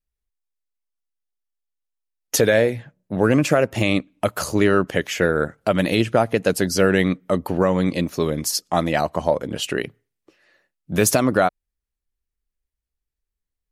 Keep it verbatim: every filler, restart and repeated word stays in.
Today, we're going to try to paint a clearer picture of an age bracket that's exerting a growing influence on the alcohol industry. This demographic